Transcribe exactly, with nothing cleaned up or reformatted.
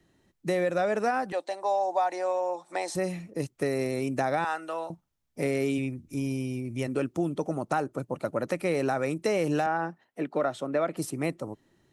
De verdad, verdad, yo tengo varios meses este, indagando eh, y, y viendo el punto como tal, pues porque acuérdate que la veinte es la, el corazón de Barquisimeto.